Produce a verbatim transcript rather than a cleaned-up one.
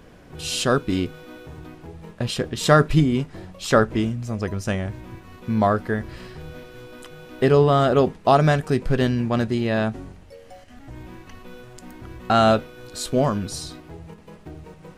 Sharpie. A sh Sharpie. Sharpie. Sounds like I'm saying a marker. It'll uh, it'll automatically put in one of the uh, uh, swarms.